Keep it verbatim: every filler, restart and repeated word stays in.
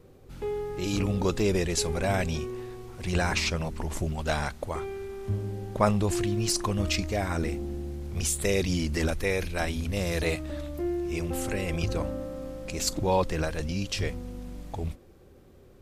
e i lungotevere sovrani rilasciano profumo d'acqua. Quando friniscono cicale, misteri della terra inere e un fremito che scuote la radice con